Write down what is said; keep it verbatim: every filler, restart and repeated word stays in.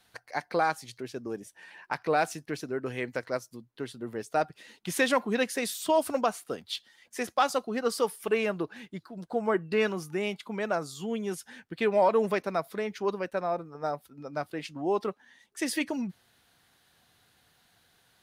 a classe de torcedores, a classe de torcedor do Hamilton, a classe do torcedor Verstappen, que seja uma corrida que vocês sofram bastante, que vocês passam a corrida sofrendo e com, com mordendo os dentes, comendo as unhas, porque uma hora um vai estar na frente, o outro vai estar na, hora, na, na frente do outro, que vocês ficam